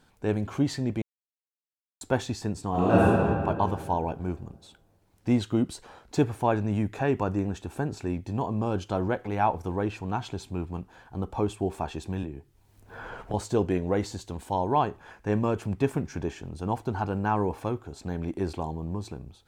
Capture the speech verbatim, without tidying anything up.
They have increasingly been, especially since nine eleven, by other far-right movements. These groups, typified in the U K by the English Defence League, did not emerge directly out of the racial nationalist movement and the post-war fascist milieu. While still being racist and far-right, they emerged from different traditions and often had a narrower focus, namely Islam and Muslims.